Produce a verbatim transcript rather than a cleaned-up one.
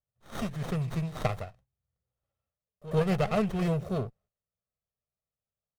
数据圣经下载。国内的安卓用户